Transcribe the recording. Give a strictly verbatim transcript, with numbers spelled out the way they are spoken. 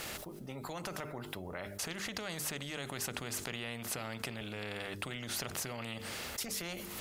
di incontro tra culture. Sei riuscito a inserire questa tua esperienza anche nelle tue illustrazioni? Sì, sì,